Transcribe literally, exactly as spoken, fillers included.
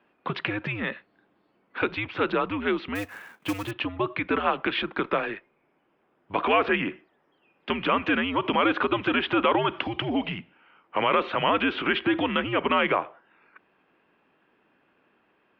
कुछ कहती हैं। अजीब सा जादू है उसमें जो मुझे चुंबक की तरह आकर्षित करता है। बकवास है ये। तुम जानते नहीं हो तुम्हारे इस कदम से रिश्तेदारों में थू थू होगी। हमारा समाज इस रिश्ते को नहीं अपनाएगा।